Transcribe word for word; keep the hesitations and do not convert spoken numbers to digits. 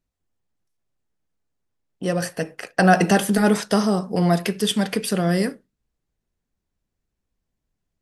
يا بختك. انا انت عارف ان انا رحتها وما ركبتش مركب شراعية.